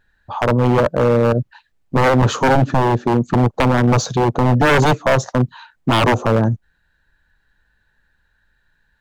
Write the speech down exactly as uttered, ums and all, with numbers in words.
حرامية آآ مشهورين في في في المجتمع المصري، وكانت دي وظيفة أصلًا معروفة يعني.